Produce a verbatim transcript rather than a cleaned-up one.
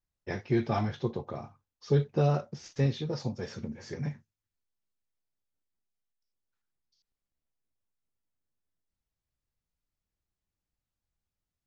野球とアメフトとか、そういった選手が存在するんですよね。